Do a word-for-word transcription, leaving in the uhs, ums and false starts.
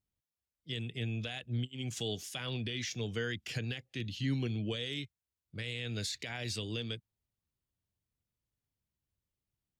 in in that meaningful, foundational, very connected human way, man, the sky's the limit.